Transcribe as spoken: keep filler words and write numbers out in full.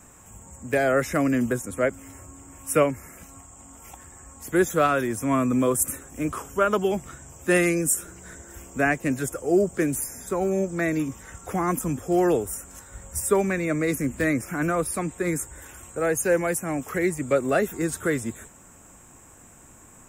that are shown in business, right? So spirituality is one of the most incredible things that can just open so many quantum portals, so many amazing things. I know some things that I say might sound crazy, but life is crazy.